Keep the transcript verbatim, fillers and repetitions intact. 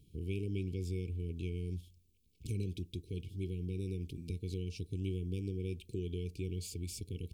véleményvezér, hogy nem tudtuk, hogy mi van benne, nem tudták az olvasók, hogy mi van benne, mert egy kódolt ilyen össze-vissza karakter